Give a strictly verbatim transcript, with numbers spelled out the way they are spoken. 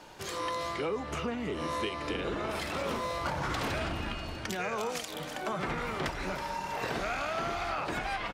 Go play, Victor. No.